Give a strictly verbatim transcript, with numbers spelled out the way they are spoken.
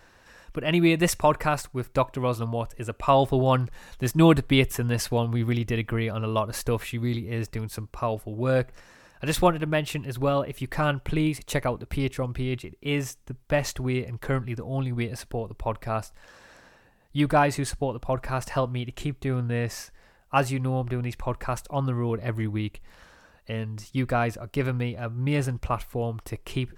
But anyway, this podcast with Doctor Rosalind Watt is a powerful one. There's no debates in this one. We really did agree on a lot of stuff. She really is doing some powerful work. I just wanted to mention as well, if you can, please check out the Patreon page. It is the best way and currently the only way to support the podcast. You guys who support the podcast help me to keep doing this. As you know, I'm doing these podcasts on the road every week. And you guys are giving me an amazing platform to keep